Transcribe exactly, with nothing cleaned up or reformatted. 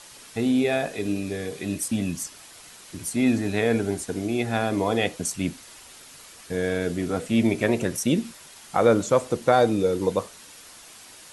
هي السيلز. السيلز اللي هي اللي بنسميها موانع التسريب. آه، بيبقى فيه ميكانيكال سيل على الشافت بتاع المضخه.